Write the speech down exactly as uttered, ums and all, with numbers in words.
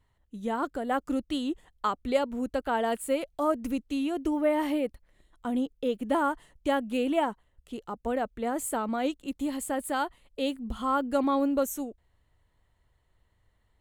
या कलाकृती आपल्या भूतकाळाचे अद्वितीय दुवे आहेत आणि एकदा त्या गेल्या की आपण आपल्या सामायिक इतिहासाचा एक भाग गमावून बसू.